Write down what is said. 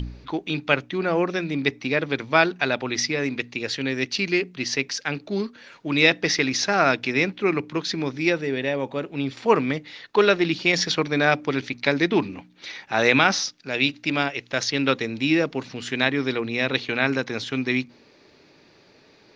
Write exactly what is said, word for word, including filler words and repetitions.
impartió una orden de investigar verbal a la Policía de Investigaciones de Chile, Prisex Ancud, unidad especializada que dentro de los próximos días deberá evacuar un informe con las diligencias ordenadas por el fiscal de turno. Además, la víctima está siendo atendida por funcionarios de la Unidad Regional de Atención de Víctimas